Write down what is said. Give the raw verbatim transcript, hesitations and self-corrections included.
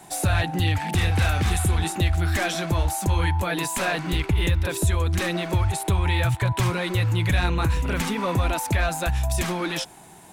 Всадник где-то в лесу лесник выхаживал свой палисадник. И это все для него история, в которой нет ни грамма правдивого рассказа, всего лишь